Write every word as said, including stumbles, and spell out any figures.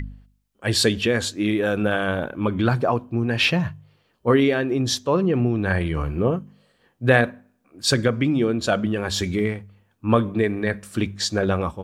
I suggest uh, na mag-log out muna siya or i-uninstall niya muna yon, no? That sa gabing yon, sabi niya nga, sige, magne-Netflix na lang ako.